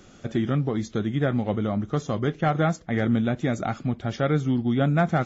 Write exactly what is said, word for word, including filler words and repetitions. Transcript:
ایران با ایستادگی در مقابل آمریکا ثابت کرده است اگر ملتی از اخم و تشر زورگویان نترسد